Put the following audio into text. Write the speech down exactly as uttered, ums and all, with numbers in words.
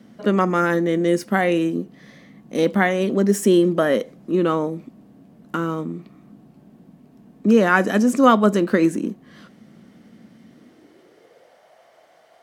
in my mind, and it's probably, it probably ain't what it seemed, but, you know, um, yeah, I, I just knew I wasn't crazy.